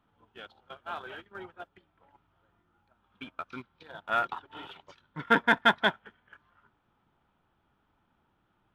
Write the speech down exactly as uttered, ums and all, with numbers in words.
Yes. Uh, Ali, are you ready with that beat button? Beat button? Yeah. Uh,